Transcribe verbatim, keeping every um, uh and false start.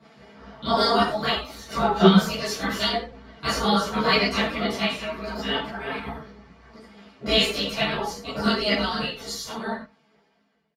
Although with links to our policy description, as well as related documentation for the plan provider. These details include the ability to store,